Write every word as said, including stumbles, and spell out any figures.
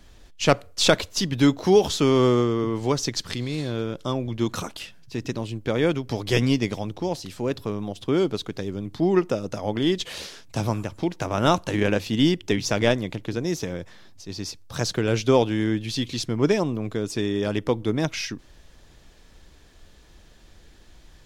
chaque, chaque type de course euh, voit s'exprimer euh, un ou deux cracks. Tu étais dans une période où pour gagner des grandes courses, il faut être monstrueux parce que tu as Evenepoel, tu as Roglic, tu as Van Der Poel, tu as Van Aert, tu as eu Alaphilippe, tu as eu Sagan il y a quelques années. C'est, c'est, c'est, c'est presque l'âge d'or du, du cyclisme moderne. Donc c'est à l'époque de Merckx.